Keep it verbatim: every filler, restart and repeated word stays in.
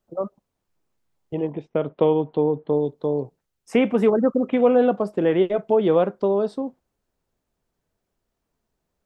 ¿no? Tiene que estar todo, todo, todo, todo. Sí, pues igual yo creo que igual en la pastelería puedo llevar todo eso.